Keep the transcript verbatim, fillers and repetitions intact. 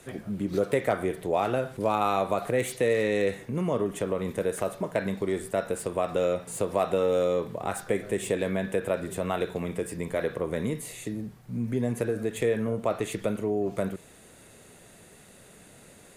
Biblioteca virtuală va, va crește numărul celor interesați, măcar din curiozitate, să vadă, să vadă aspecte și elemente tradiționale comunității din care proveniți și, bineînțeles, de ce nu, poate și pentru... pentru